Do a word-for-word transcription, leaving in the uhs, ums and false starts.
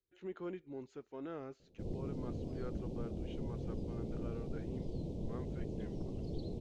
فکر می‌کنید منصفانه است که بار مسئولیت را بر دوش مصرف کننده قرار دهیم؟ من فکر نمی‌کنم.